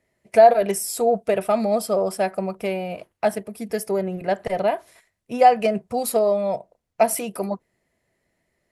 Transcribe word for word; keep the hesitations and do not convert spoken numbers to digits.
Claro, él es súper famoso, o sea, como que hace poquito estuve en Inglaterra y alguien puso así como,